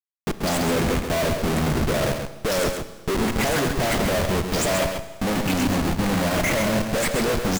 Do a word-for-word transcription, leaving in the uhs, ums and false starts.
non-resident product at the end of the day. So it was part of talking about this about monkeys and the international aspect of this, and